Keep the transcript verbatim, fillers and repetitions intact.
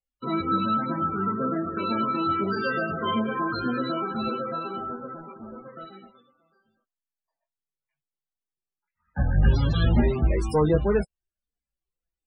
La historia puede